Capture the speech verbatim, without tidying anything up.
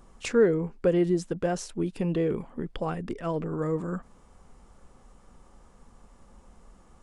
"True, but it is the best we can do," replied the elder rover.